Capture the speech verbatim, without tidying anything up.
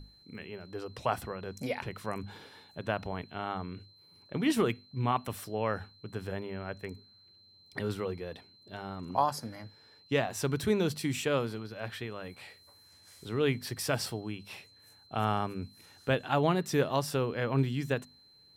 you know, there's a plethora to yeah. pick from at that point. Um, and we just really mopped the floor with the venue. I think it was really good. Um, awesome, man. Yeah. So between those two shows, it was actually like, it was a really successful week. Um, but I wanted to also, I wanted to use that